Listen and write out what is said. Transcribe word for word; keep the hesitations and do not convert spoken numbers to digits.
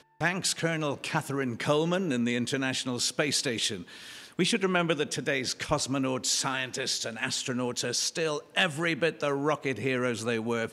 Thanks, Colonel Catherine Coleman in the International Space Station. We should remember that today's cosmonauts, scientists and astronauts are still every bit the rocket heroes they were